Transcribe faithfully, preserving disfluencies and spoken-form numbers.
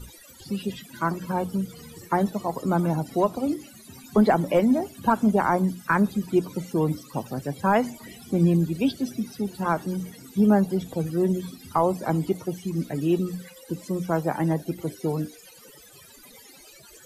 psychische Krankheiten einfach auch immer mehr hervorbringt. Und am Ende packen wir einen Antidepressionskoffer. Das heißt, wir nehmen die wichtigsten Zutaten, die man sich persönlich aus einem depressiven Erleben bzw. einer Depression